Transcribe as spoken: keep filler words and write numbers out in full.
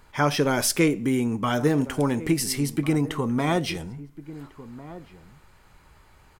How should I escape being by them torn in pieces? He's beginning to imagine